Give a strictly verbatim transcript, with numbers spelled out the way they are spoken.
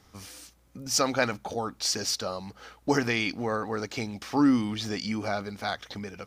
some kind of court system where they where where the king proves that you have in fact committed a